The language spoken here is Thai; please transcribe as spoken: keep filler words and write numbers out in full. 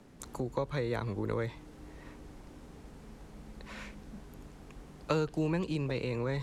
กูก็พยายามของกูนะเว้ยเออกูแม่งอินไปเองเว้ย